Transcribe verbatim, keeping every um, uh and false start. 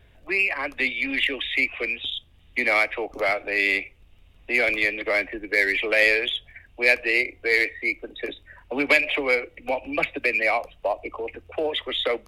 We had the usual sequence. You know, I talk about the the onion going through the various layers. We had the various sequences. And we went through a, what must have been the art spot because the quartz was so